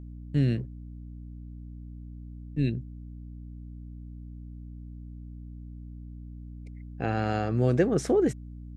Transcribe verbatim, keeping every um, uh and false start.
Ừm. Ừm.ああ、もうでもそうです